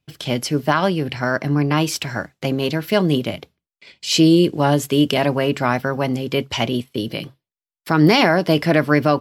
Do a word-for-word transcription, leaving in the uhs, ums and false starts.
kids who valued her and were nice to her. They made her feel needed. She was the getaway driver when they did petty thieving. From there, they could have revoked